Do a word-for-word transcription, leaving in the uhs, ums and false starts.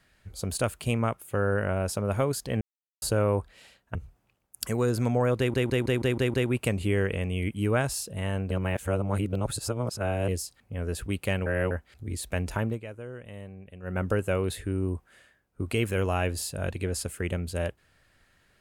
Some stuff came up for uh, some of the hosts, and so um, it was Memorial Day Day Day Day Day Day, Day weekend here in the U S, and you know, my friend uh, is you know this weekend where we spend time together and and remember those who who gave their lives uh, to give us the freedoms that